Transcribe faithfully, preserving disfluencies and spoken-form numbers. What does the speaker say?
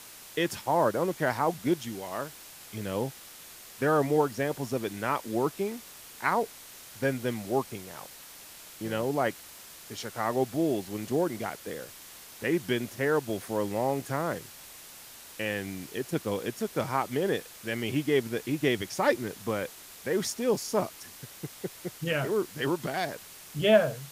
it's hard. I don't care how good you are, you know. There are more examples of it not working out than them working out. You know, like the Chicago Bulls when Jordan got there. They've been terrible for a long time. And it took a it took a hot minute. I mean, he gave the he gave excitement, but they still sucked. Yeah. They were they were bad. Yeah,